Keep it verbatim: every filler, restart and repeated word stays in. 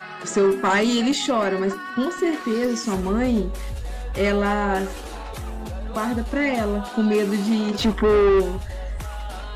seu pai, ele chora, mas com certeza sua mãe, ela guarda pra ela, com medo de, tipo,